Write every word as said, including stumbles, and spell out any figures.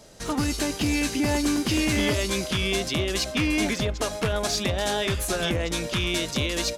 Вы такие пьяненькие, пьяненькие девочки, где попало шляются. Пьяненькие девочки.